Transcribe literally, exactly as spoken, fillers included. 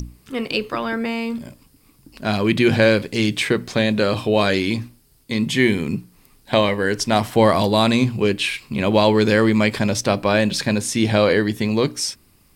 In April or May. Yeah. Uh, we do have a trip planned to Hawaii in June. However, it's not for Aulani, which, you know, while we're there, we might kind of stop by and just kind of see how everything looks.